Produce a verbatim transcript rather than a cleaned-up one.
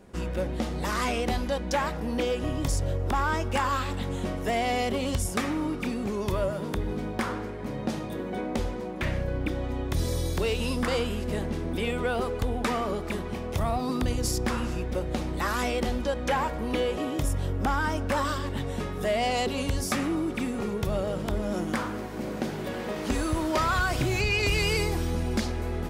Light and the darkness, my God, that is who you are. Waymaker, miracle worker, promise keeper, light in the darkness, my God, that is who you are. You are here,